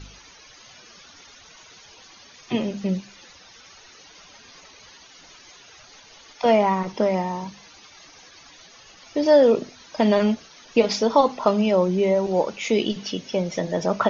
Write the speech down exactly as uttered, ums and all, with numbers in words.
嗯嗯嗯，对啊对啊，就是可能有时候朋友约我去一起健身的时候，可